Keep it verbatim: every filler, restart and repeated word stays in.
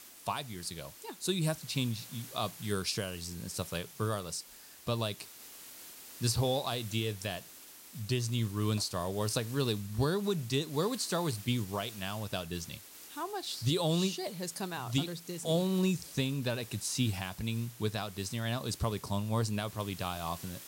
five years ago. Yeah. So you have to change up your strategies and stuff like that, regardless. But like this whole idea that Disney ruined Star Wars, like really, where would Di- where would Star Wars be right now without Disney? How much the only, shit has come out under Disney? The only thing that I could see happening without Disney right now is probably Clone Wars, and that would probably die off in the,